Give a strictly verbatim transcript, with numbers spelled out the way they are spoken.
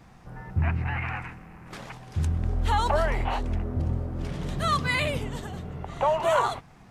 That's negative. Help! Freeze! Help me! Don't move! Help!